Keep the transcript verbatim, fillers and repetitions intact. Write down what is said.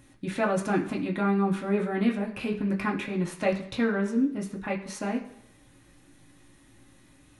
You fellas don't think you're going on forever and ever, keeping the country in a state of terrorism, as the papers say.